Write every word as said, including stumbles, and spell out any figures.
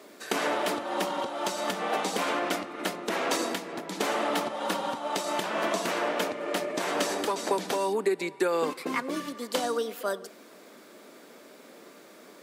Who did the dog? I maybe the girl way for.